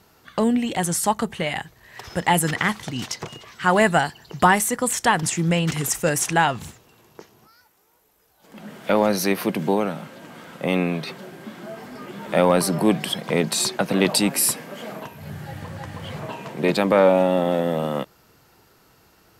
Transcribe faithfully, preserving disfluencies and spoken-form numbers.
only as a soccer player, but as an athlete. However, bicycle stunts remained his first love. I was a footballer and I was good at athletics.